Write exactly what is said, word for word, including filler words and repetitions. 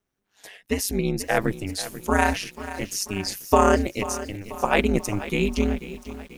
This means everything's fresh, it's fun, it's inviting, it's engaging.